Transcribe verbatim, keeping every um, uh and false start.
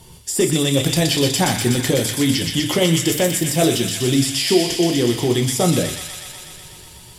signaling a potential attack in the Kursk region. Ukraine's defense intelligence released short audio recordings Sunday